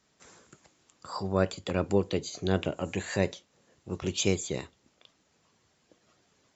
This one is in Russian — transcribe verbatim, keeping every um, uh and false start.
хватит работать надо отдыхать выключайся